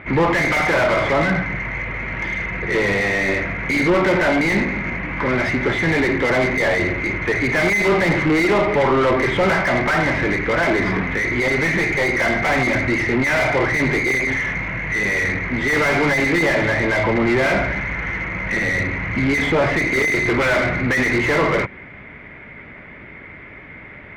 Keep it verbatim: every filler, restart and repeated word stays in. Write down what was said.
Vota en parte de la persona eh, y vota también con la situación electoral que hay, este, y también vota influido por lo que son las campañas electorales, este, y hay veces que hay campañas diseñadas por gente que eh, lleva alguna idea en la, en la comunidad, eh, y eso hace que este, pueda beneficiar o perjudicar.